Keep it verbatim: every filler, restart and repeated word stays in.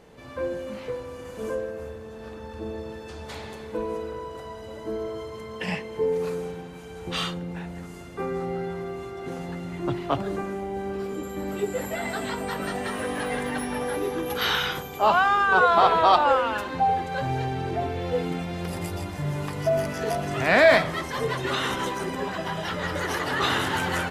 哎。